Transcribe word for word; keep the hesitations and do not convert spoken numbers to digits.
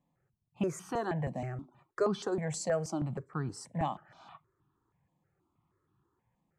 He said unto them, go show yourselves unto the priests. Now,